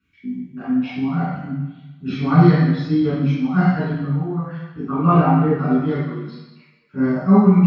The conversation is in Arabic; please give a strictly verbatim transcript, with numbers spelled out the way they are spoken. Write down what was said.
يعني مش مؤهل، مش مهيئ نفسيا، مش مؤهل ان هو يطلع لي عمليه تعليميه كويسه. فاول